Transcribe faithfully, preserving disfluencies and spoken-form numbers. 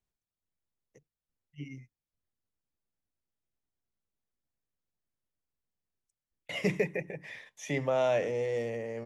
Sì. Sì, ma eh,